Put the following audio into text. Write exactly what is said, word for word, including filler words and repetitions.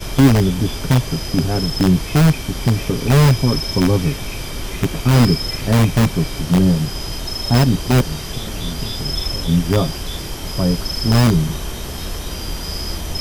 feeling of discomfort he had at being changed between her own heart's beloved, the kindest and gentlest of men, hadn't been and just by explaining